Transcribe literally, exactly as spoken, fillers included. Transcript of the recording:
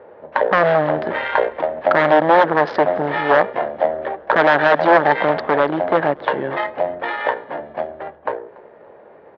Un monde, quand les lèvres se convoient, quand la radio rencontre la littérature.